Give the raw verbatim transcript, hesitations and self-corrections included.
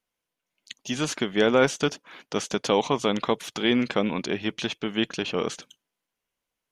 Dieses gewährleistet, dass der Taucher seinen Kopf drehen kann und erheblich beweglicher ist.